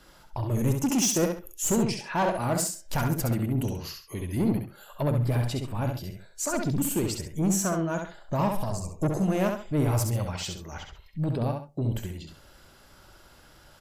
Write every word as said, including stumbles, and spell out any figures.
Ama yönettik işte, sonuç her arz kendi talebini doğurur, öyle değil mi? Ama bir gerçek var ki sanki bu süreçte insanlar daha fazla okumaya ve yazmaya başladılar. Bu da umut verici.